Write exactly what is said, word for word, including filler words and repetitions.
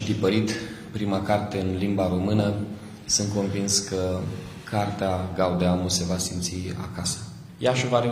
Tipărit prima carte în limba română, sunt convins că cartea Gaudeamus se va simți acasă. Iașul va